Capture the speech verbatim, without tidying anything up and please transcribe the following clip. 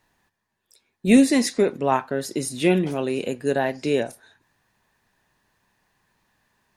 Using script blockers is generally a good idea.